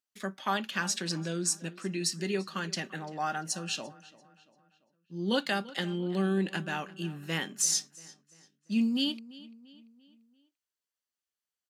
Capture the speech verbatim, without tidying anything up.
for podcasters and those that produce video content and a lot on social. Look up and learn about events. You need